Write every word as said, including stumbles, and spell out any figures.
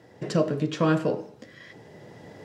top of your trifle.